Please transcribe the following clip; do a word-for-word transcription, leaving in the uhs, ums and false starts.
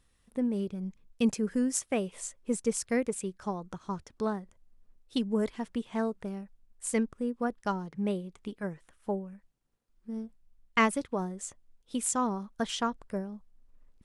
the maiden, into whose face his discourtesy called the hot blood. He would have beheld there simply what God made the earth for. As it was, he saw a shop girl.